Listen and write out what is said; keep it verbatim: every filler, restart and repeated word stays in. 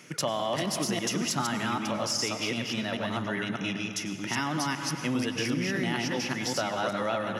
Utah. Pence was a two-time Utah state champion at one hundred eighty-two pounds and was a junior national freestyle runner-up